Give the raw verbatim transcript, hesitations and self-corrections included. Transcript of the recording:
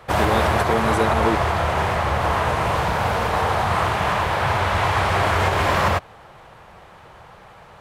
دلوقتي مستوى نزل قوي.